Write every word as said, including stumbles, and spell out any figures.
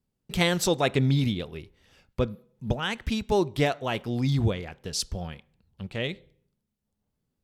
canceled like immediately. But black people get like leeway at this point, okay?